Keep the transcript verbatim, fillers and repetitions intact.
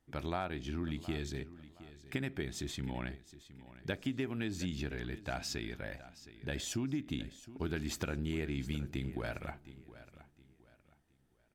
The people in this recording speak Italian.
parlare, Gesù gli chiese: «Che ne pensi, Simone? Da chi devono esigere le tasse i re? Dai sudditi o dagli stranieri vinti in guerra?»